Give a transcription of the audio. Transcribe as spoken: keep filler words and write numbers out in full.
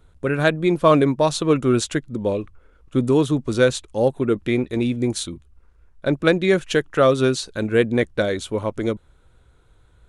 but it had been found impossible to restrict the ball to those who possessed or could obtain an evening suit, and plenty of check trousers and red neckties were hopping up.